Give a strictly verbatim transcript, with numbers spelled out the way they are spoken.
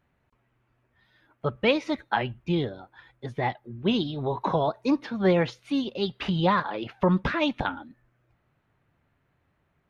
The basic idea is that we will call into their C A P I from Python.